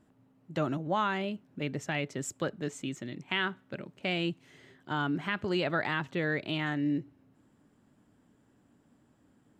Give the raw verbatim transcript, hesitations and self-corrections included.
Don't know why they decided to split this season in half, but okay. Um, Happily Ever After and